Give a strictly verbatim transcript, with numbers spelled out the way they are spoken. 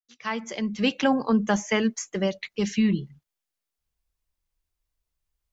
Persönlichkeitsentwicklung und das Selbstwertgefühl.